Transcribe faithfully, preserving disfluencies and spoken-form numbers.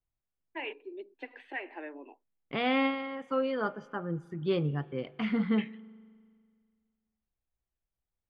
世界一めっちゃ臭い食べ物。えー、そういうの私多分すげえ苦手。